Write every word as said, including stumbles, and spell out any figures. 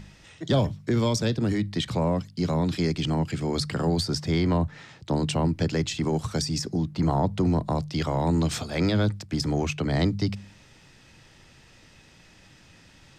Ja, über was reden wir heute, ist klar. Iran-Krieg ist nach wie vor ein grosses Thema. Donald Trump hat letzte Woche sein Ultimatum an die Iraner verlängert, bis am Ostermontag.